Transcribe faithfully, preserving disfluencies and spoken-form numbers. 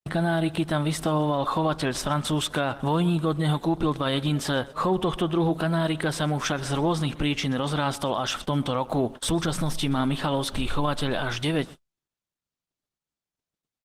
Kanáriky tam vystavoval chovateľ z Francúzska. Vojník od neho kúpil dva jedince. Chov tohto druhu kanárika sa mu však z rôznych príčin rozrástol až v tomto roku. V súčasnosti má michalovský chovateľ až deväť